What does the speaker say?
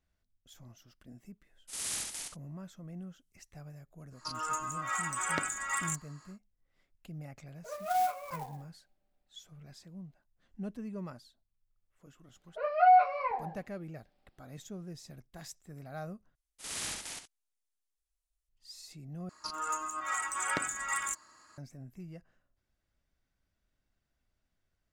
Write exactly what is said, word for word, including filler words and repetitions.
son sus principios. Como más o menos estaba de acuerdo con su primera afirmación, intenté que me aclarase algo más sobre la segunda. No te digo más, fue su respuesta. Ponte acá, Vilar, que para eso desertaste del arado. Si no es tan sencilla,